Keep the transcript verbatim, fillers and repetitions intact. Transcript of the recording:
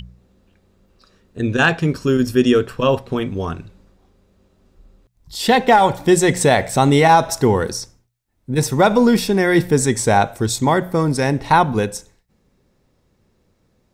And that concludes video twelve point one. Check out PhysicsX on the app stores. This revolutionary physics app for smartphones and tablets